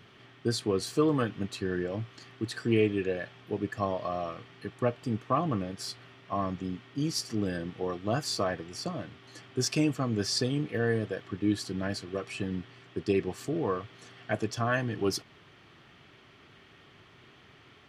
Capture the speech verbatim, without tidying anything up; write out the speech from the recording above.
This was filament material, which created a, what we call a erupting prominence on the east limb or left side of the sun. This came from the same area that produced a nice eruption the day before. At the time, it was